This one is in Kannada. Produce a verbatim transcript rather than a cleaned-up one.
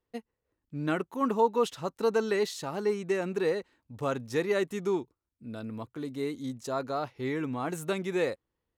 ನಡ್ಕೊಂಡ್ ಹೋಗೋಷ್ಟ್ ಹತ್ರದಲ್ಲೇ ಶಾಲೆ ಇದೆ ಅಂದ್ರೆ ಭರ್ಜರಿ ಆಯ್ತಿದು! ನನ್ ಮಕ್ಳಿಗೆ ಈ ಜಾಗ ಹೇಳ್ ಮಾಡಿಸ್ದಂಗಿದೆ.